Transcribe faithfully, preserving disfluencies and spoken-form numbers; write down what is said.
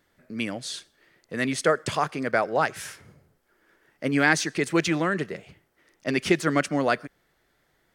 meals, and then you start talking about life. And you ask your kids, what'd you learn today? And the kids are much more likely